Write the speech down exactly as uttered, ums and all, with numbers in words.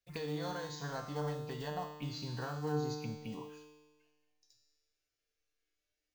El interior es relativamente llano y sin rasgos distintivos.